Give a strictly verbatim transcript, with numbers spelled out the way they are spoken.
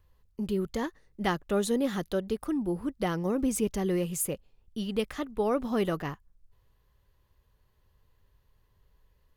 দেউতা, ডাক্তৰজনে হাতত দেখোন বহুত ডাঙৰ বেজী এটা লৈ আহিছে। ই দেখাত বৰ ভয়লগা।